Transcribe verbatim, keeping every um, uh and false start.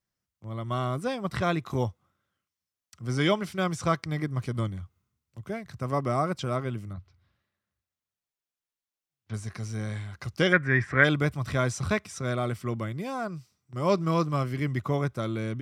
אבל מה זה, היא מתחילה לקרוא. וזה יום לפני המשחק נגד מקדוניה. אוקיי? כתבה בארץ של אריה לבנת. וזה כזה, הכותרת זה ישראל ב' מתחילה לשחק, ישראל א' לא בעניין, מאוד מאוד מעבירים ביקורת על